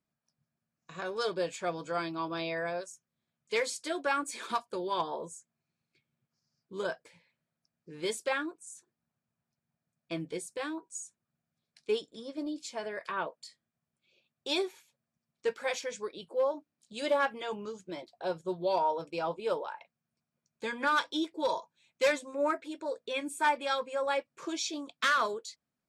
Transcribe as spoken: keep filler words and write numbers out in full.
I had a little bit of trouble drawing all my arrows. They're still bouncing off the walls. Look, this bounce and this bounce, they even each other out. If the pressures were equal, you would have no movement of the wall of the alveoli. They're not equal. There's more people inside the alveoli pushing out